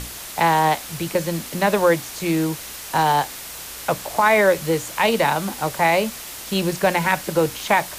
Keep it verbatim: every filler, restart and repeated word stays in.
uh, because in, in other words, to uh, acquire this item, okay, he was going to have to go check